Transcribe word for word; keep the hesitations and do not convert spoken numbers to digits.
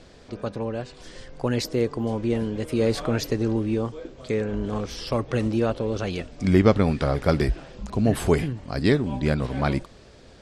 veinticuatro horas con este, como bien decíais, con este diluvio que nos sorprendió a todos ayer. Le iba a preguntar, alcalde, ¿cómo fue ayer, un día normal? Y